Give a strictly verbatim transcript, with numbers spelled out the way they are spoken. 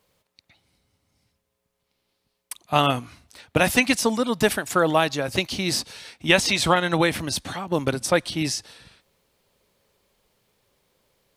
Um, but I think it's a little different for Elijah. I think he's, yes, he's running away from his problem, but it's like he's,